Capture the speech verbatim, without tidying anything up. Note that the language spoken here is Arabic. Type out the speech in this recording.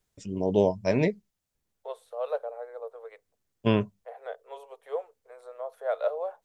في الموضوع، فاهمني؟ بص هقول لك على حاجه لطيفه جدا. امم. احنا نظبط يوم ننزل نقعد فيه على القهوه،